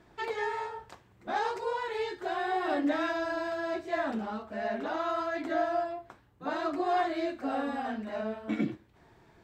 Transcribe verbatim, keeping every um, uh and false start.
baguri kanda chama kalojo baguri kanda